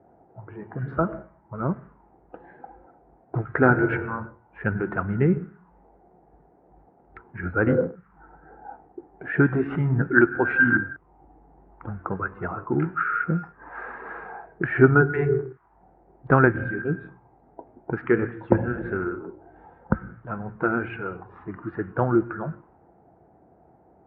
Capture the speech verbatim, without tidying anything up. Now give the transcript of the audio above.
objet comme ça, voilà. Donc là, le chemin, je viens de le terminer. Je valide. Je dessine le profil, donc on va dire à gauche. Je me mets dans la visionneuse, parce que la visionneuse, euh, l'avantage, c'est que vous êtes dans le plan.